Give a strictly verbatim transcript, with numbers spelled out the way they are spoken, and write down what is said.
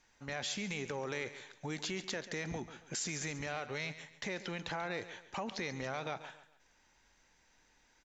များရှိနေတော့လေငွေကြေးကျပ်တဲမှုအစီအစဉ်များတွင်ထည့်သွင်းထားတဲ့ဖောက်သည်များက